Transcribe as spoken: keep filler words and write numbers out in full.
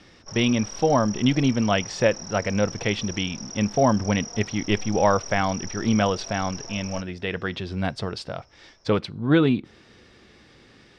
being informed, and you can even like set like a notification to be informed when it if you if you are found if your email is found in one of these data breaches and that sort of stuff. So it's really